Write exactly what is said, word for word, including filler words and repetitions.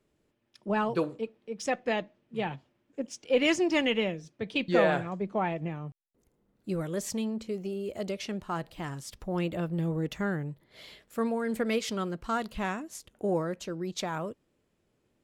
Well, the, it, except that, yeah, it's, it isn't and it is, but keep yeah. going. I'll be quiet now. You are listening to the Addiction Podcast, Point of No Return. For more information on the podcast or to reach out